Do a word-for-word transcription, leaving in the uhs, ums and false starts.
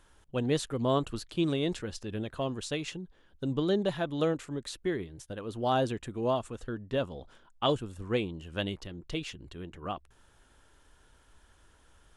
When Miss Grammont was keenly interested in a conversation, then Belinda had learnt from experience that it was wiser to go off with her devil out of the range of any temptation to interrupt.